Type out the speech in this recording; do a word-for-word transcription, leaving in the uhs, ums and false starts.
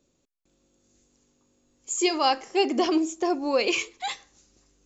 sevak когда мы с тобой